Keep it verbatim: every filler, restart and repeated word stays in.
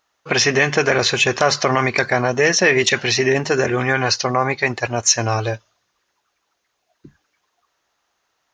Presidente della Società Astronomica Canadese e vicepresidente dell'Unione Astronomica Internazionale.